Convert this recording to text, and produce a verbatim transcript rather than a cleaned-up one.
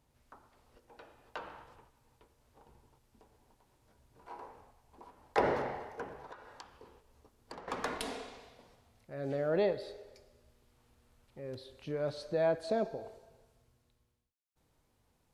And there it is. It's just that simple.